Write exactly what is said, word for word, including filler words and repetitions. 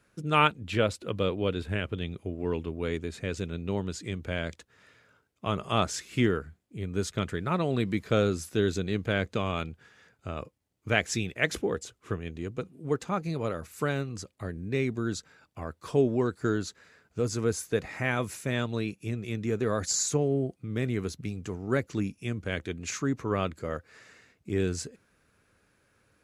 It's not just about what is happening a world away. This has an enormous impact on us here in this country, not only because there's an impact on uh, vaccine exports from India, but we're talking about our friends, our neighbors, our co-workers, those of us that have family in India. There are so many of us being directly impacted, and Sri Paradkar is